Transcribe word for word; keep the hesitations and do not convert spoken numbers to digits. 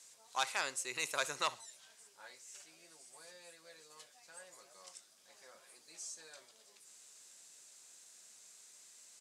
I haven't seen it, I don't know. I seen very, very long time ago. I have this. Um,